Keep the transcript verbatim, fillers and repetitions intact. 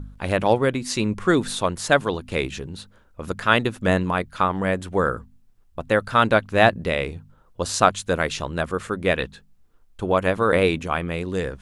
I had already seen proofs on several occasions of the kind of men my comrades were, but their conduct that day was such that I shall never forget it, to whatever age I may live.